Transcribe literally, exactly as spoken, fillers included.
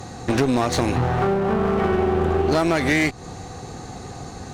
இன்று மாதம் ராமகி